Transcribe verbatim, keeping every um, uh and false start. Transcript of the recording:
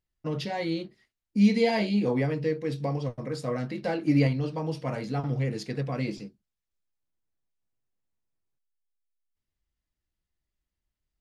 noche ahí y de ahí, obviamente, pues vamos a un restaurante y tal, y de ahí nos vamos para Isla Mujeres, ¿qué te parece?